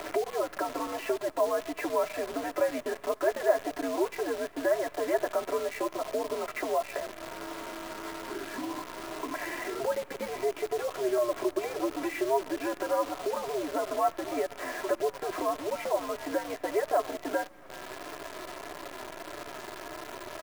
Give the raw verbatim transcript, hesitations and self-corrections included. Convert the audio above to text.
Идет контрольно-счетной палате Чувашии. В Доме правительства кандидаты приручены заседание Совета контрольно-счетных органов Чувашии. Более пятидесяти четырёх миллионов рублей возвращено в бюджеты разных уровней за двадцать лет. Такую цифру озвучил на заседании Совета, а председатель